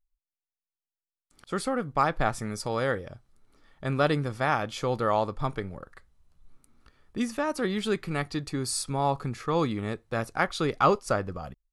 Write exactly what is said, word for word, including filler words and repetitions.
So we're sort of bypassing this whole area and letting the V A D shoulder all the pumping work. These V A Ds are usually connected to a small control unit that's actually outside the body.